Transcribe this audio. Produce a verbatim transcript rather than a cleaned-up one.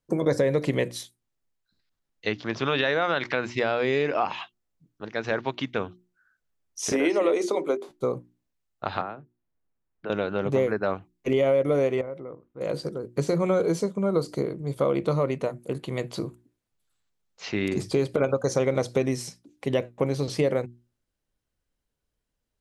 como que está viendo Kimetsu. Eh, Kimetsu no Yaiba me alcancé a ver. Ah, me alcancé a ver poquito. Pero Sí, no lo he sí. visto completo. Ajá. No, lo- no lo he completado. Debería verlo, debería verlo. Véaselo. Ese es uno, ese es uno de los que mis favoritos ahorita, el Kimetsu. Que Sí. estoy esperando que salgan las pelis, que ya con eso cierran.